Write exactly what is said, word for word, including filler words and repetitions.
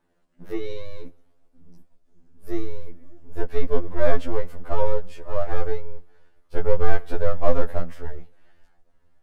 the the the people who graduate from college are having to go back to their mother country